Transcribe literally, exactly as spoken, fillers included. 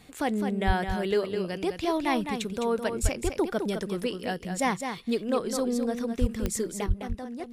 Phần, Phần uh, thời lượng, lượng tiếp theo này thì chúng tôi vẫn sẽ tiếp tục cập nhật tới quý vị uh, thính giả những nội dung thông tin thời sự đáng quan tâm nhất.